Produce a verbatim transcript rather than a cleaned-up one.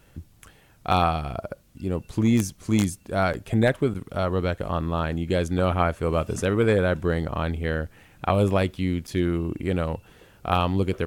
uh, you know, please, please uh, connect with uh, Rebecca online. You guys know how I feel about this. Everybody that I bring on here, I always like you to, you know, um, look at their